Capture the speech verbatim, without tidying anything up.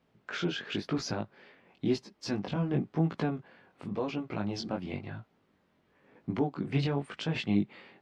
Krzyż Chrystusa jest centralnym punktem w Bożym planie zbawienia. Bóg wiedział wcześniej,